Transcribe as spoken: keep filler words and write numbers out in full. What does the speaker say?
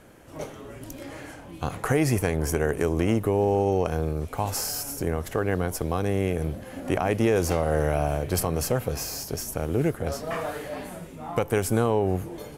uh, crazy things that are illegal and cost, you know, extraordinary amounts of money, and the ideas are uh, just on the surface, just uh, ludicrous. But there's no